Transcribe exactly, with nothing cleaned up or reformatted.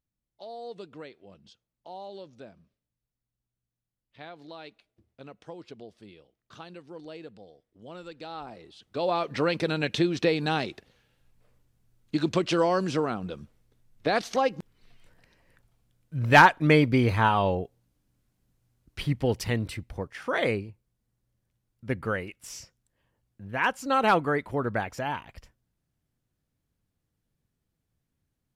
all the great ones, all of them, have like an approachable feel, kind of relatable. One of the guys, go out drinking on a Tuesday night. You can put your arms around them. That's like... That may be how people tend to portray the greats. That's not how great quarterbacks act.